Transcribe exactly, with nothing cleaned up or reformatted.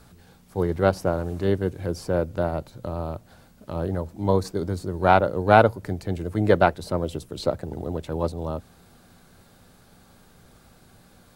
fully address that. I mean, David has said that, uh, uh, you know, most, there's a, radi a radical contingent. If we can get back to Summers just for a second, in which I wasn't allowed.